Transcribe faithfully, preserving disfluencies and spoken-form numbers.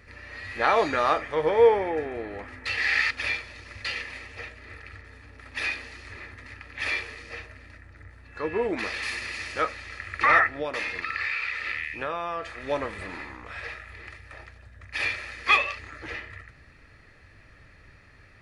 Now I'm not. Ho ho! Go boom! No, not one of them. Not one of them.